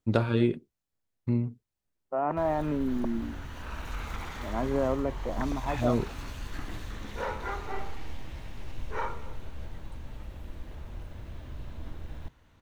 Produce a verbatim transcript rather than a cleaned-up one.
ده حقيقي. مم. فانا يعني يعني عايز اقول لك اهم حاجه. حاول.